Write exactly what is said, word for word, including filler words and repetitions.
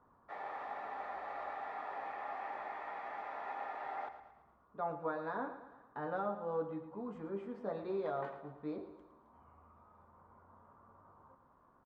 Donc voilà, alors euh, du coup je veux juste aller euh, couper.